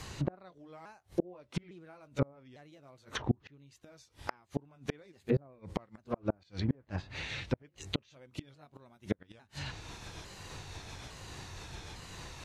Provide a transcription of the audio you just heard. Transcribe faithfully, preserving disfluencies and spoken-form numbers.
de regular o equilibrar l'entrada diària dels excursionistes a Formentera i després al Parc Natural de Ses Ivetes. De fet, tots sabem quina és la problemàtica que hi ha.